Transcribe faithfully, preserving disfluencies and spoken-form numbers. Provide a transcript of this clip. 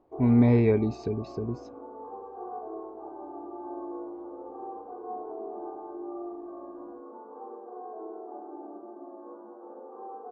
Un medio, listo, listo, listo.